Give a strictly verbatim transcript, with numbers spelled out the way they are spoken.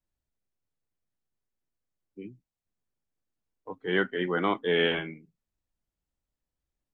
Sí. Ok, ok, bueno, eh,